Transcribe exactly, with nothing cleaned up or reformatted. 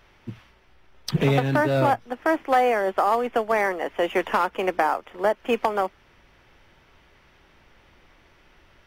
And, the, first uh, the first layer is always awareness, as you're talking about, to let people know